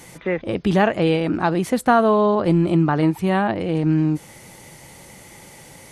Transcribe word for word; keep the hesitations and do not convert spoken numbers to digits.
Sí. Eh, Pilar, eh, habéis estado en, en Valencia... Eh,